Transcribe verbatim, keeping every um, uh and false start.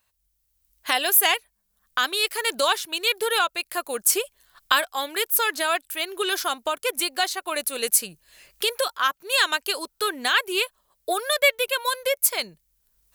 Hello sir, আমি এখানে দশ মিনিট ধরে অপেক্ষা করছি আর অমৃতসর যাওয়ার ট্রেনগুলো সম্পর্কে জিজ্ঞাসা করে চলেছি, কিন্তু আপনি আমাকে উত্তর না দিয়ে অন্যদের দিকে মন দিচ্ছেন।